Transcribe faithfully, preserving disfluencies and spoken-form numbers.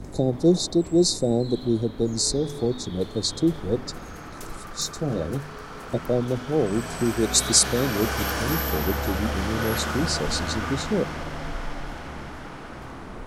Accomplished, it was found that we had been so fortunate as to hit, first try, upon the hole through which the Spaniard had penetrated to the innermost recesses of the ship.